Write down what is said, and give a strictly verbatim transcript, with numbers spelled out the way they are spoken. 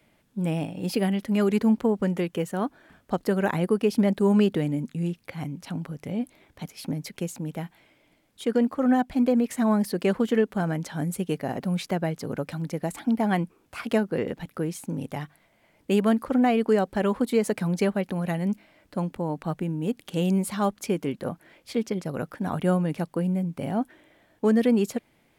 네, 이 시간을 통해 우리 동포분들께서 법적으로 알고 계시면 도움이 되는 유익한 정보들 받으시면 좋겠습니다. 최근 코로나 팬데믹 상황 속에 호주를 포함한 전 세계가 동시다발적으로 경제가 상당한 타격을 받고 있습니다. 네, 이번 코로나십구 여파로 호주에서 경제활동을 하는 동포 법인 및 개인 사업체들도 실질적으로 큰 어려움을 겪고 있는데요. 오늘은 이처럼